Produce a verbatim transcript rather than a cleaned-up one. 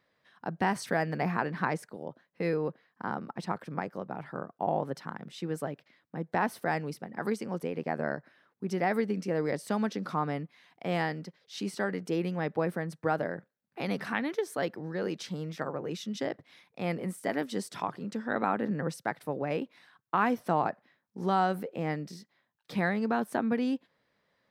A best friend that I had in high school who um, I talked to Michael about her all the time. She was like my best friend. We spent every single day together. We did everything together. We had so much in common. And she started dating my boyfriend's brother. And it kind of just like really changed our relationship. And instead of just talking to her about it in a respectful way, I thought love and caring about somebody